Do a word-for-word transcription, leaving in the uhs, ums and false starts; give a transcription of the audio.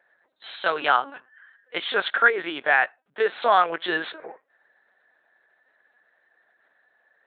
So young. It's just crazy that this song, which is